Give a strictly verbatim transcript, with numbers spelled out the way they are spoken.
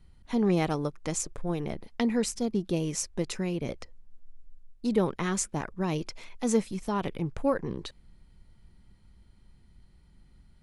Henrietta looked disappointed, and her steady gaze betrayed it. You don't ask that right, as if you thought it important.